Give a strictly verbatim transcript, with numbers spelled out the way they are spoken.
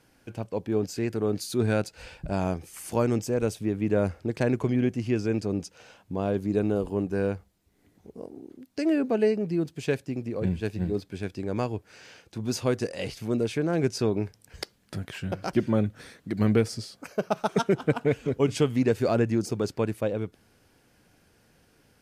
habt, ob ihr uns seht oder uns zuhört. Äh, freuen uns sehr, dass wir wieder eine kleine Community hier sind und mal wieder eine Runde Dinge überlegen, die uns beschäftigen, die euch mhm. beschäftigen, die uns beschäftigen. Amaro, du bist heute echt wunderschön angezogen. Dankeschön. Ich gebe mein, geb mein Bestes. Und schon wieder für alle, die uns so bei Spotify, Apple